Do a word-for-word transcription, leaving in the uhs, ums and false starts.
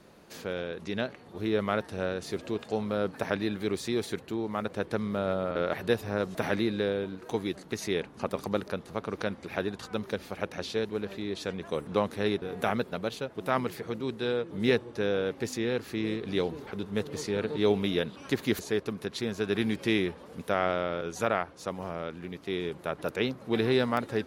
في ديناء، وهي معناتها سيرتو تقوم بتحاليل الفيروسيه، وسيرتو معناتها تم احداثها بتحاليل الكوفيد البي سي ار، خاطر قبل كنت تفكروا كانت الحاليل اللي تخدم كان في فرحات حشاد ولا في شارنيكول. دونك هي دعمتنا برشا، وتعمل في حدود مئة بي سي ار في اليوم، حدود مئة بي سي ار يوميا. كيف كيف سيتم تدشين زاد لونيتي نتاع الزرع، سموها لونيتي نتاع التطعيم، واللي هي معناتها